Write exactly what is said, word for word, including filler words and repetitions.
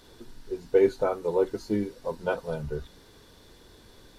is based on the legacy of Netlander.